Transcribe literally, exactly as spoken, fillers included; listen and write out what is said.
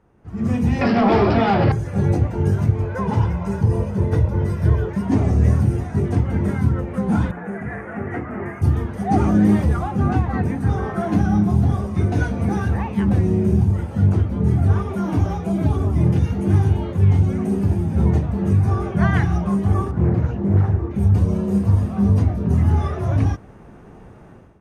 You've been dancing the whole time.